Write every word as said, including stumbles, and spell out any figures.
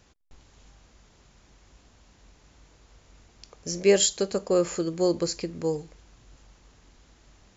сбер что такое футбол баскетбол